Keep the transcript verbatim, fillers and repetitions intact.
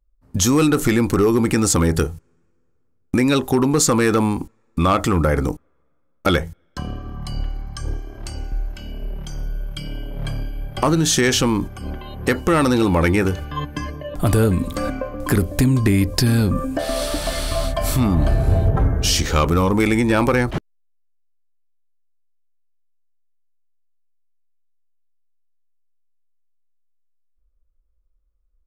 ജുവലിന്റെ film പുരോഗമിക്കുന്ന സമയത്ത് നിങ്ങൾ കുടുംബസമേതം നാട്ടിലുണ്ടായിരുന്നു അല്ലേ? അതിനുശേഷം എപ്പോഴാണ് നിങ്ങൾ മടങ്ങിയത്? അത് കൃത്യം ഡേറ്റ് ഷിഹാബിന് ഓർമ്മയില്ലെങ്കിൽ ഞാൻ പറയാം.